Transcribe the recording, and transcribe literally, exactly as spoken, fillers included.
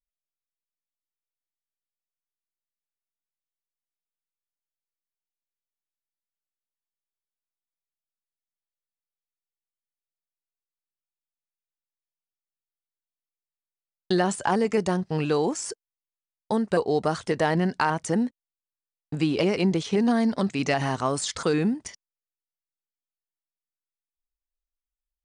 Lass alle Gedanken los und beobachte deinen Atem, wie er in dich hinein und wieder herausströmt.